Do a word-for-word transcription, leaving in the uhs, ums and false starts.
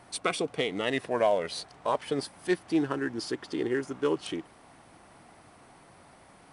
Special paint, ninety-four dollars. Options, fifteen hundred sixty dollars, and here's the build sheet.